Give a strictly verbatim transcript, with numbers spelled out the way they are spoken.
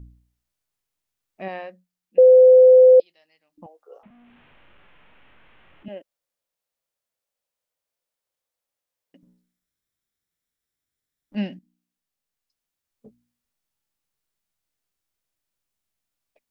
呃，的那种风格。嗯。嗯。